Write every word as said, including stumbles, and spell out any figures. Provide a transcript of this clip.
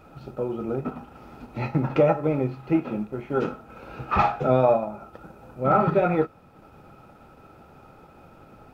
supposedly, and Kathleen is teaching for sure. Uh, when I was down here